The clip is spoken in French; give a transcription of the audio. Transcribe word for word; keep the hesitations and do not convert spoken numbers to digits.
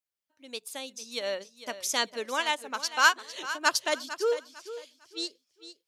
Le médecin il dit: «Heu, tu as poussé un peu loin là, ça marche pas, ça marche pas du tout». Puis